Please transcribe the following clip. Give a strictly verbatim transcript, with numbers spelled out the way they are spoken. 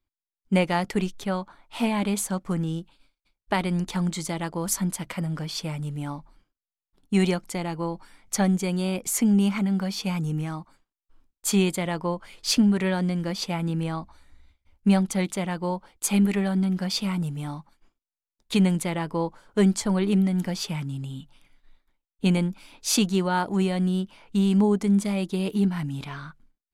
내가 돌이켜 해 아래서 보니 빠른 경주자라고 선착하는 것이 아니며 유력자라고 전쟁에 승리하는 것이 아니며 지혜자라고 식물을 얻는 것이 아니며 명철자라고 재물을 얻는 것이 아니며 기능자라고 은총을 입는 것이 아니니 이는 시기와 우연이 이 모든 자에게 임함이라.